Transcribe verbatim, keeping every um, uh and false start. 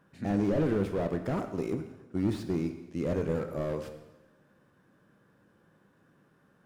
And the editor is Robert Gottlieb, who used to be the editor of